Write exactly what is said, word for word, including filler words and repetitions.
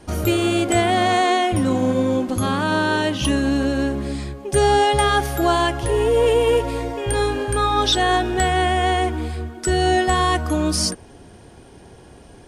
Fidèle ombrage de la foi qui ne ment jamais, de la constance.